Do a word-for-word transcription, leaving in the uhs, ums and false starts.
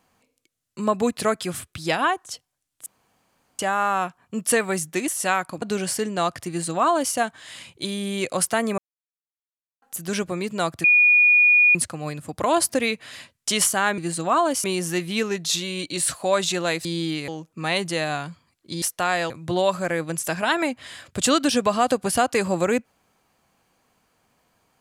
мабуть, років п'ять ця, ну, це весь диск, ця команда дуже сильно активізувалася, і останній момент це дуже помітно активізувалося в українському інфопросторі. Ті самі візувалися, і The Village, і схожі лайф, і медіа, і стайл-блогери в Інстаграмі почали дуже багато писати і говорити